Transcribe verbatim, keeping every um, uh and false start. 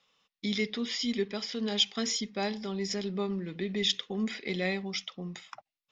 Il est aussi le personnage principal dans les albums Le Bébé Schtroumpf et l'Aéroschtroumpf.